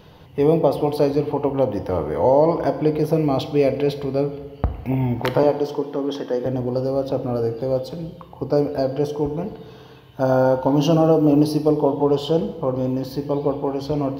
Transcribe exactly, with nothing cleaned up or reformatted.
এবং পাসপোর্ট সাইজের ফটোগ্রাফ দিতে হবে। All application must be address to the, কোথায় অ্যাড্রেস করতে হবে সেটা এখানে বলে দেওয়া আছে, আপনারা দেখতে পাচ্ছেন কোথায় অ্যাড্রেস করবেন। Commissioner of municipal corporation for municipal corporation or